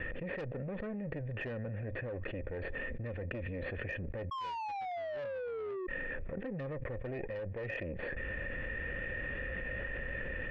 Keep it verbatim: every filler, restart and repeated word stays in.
He said that not only did the German hotel keepers never give you sufficient bed but they never properly aired their sheets.